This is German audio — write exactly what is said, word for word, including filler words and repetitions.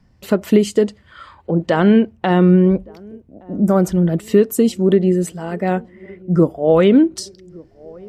verpflichtet. Und dann ähm, neunzehnhundertvierzig wurde dieses Lager geräumt